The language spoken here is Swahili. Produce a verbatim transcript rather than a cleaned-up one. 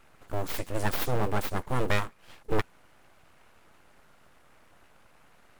kusikiliza kusoma basi na kwamba